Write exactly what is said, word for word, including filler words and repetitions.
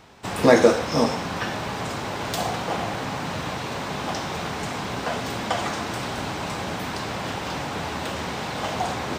Like that. Oh.